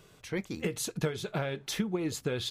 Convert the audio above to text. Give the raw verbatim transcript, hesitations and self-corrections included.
tricky. It's there's uh, two ways that